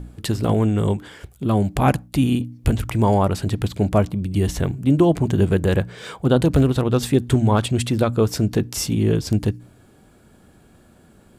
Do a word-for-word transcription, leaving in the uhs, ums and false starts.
la un, la un party pentru prima oară, să începeți cu un party B D S M, din două puncte de vedere. Odată pentru că s-ar putea să fie too much, nu știți dacă sunteți, sunteți